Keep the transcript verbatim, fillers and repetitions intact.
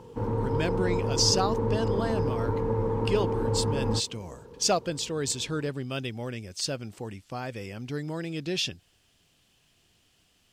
Remembering a South Bend landmark, Gilbert's Men's Store. South Bend Stories is heard every Monday morning at seven forty-five a.m. during Morning Edition.